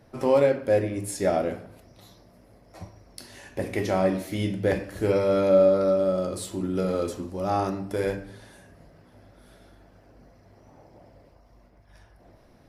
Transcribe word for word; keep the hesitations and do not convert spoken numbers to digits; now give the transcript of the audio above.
per iniziare, perché c'ha il feedback uh, sul, sul volante.